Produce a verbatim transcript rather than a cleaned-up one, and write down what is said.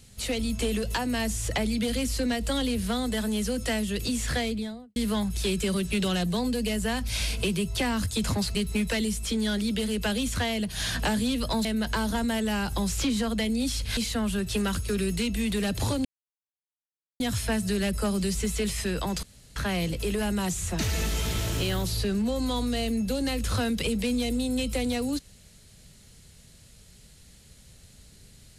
Actualité, le Hamas a libéré ce matin les vingt derniers otages israéliens vivants qui a été retenus dans la bande de Gaza et des cars qui transportent des détenus palestiniens libérés par Israël arrivent en à Ramallah en Cisjordanie. Échange qui marque le début de la première phase de l'accord de cessez-le-feu entre Israël et le Hamas. Et en ce moment même, Donald Trump et Benjamin Netanyahou